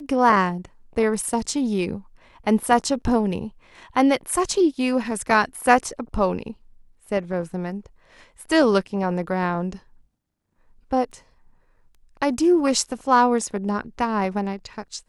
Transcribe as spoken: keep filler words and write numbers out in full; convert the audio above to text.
glad there's such a you and such a pony, and that such a you has got such a pony," said Rosamond, still looking on the ground. "But I do wish the flowers would not die when I touch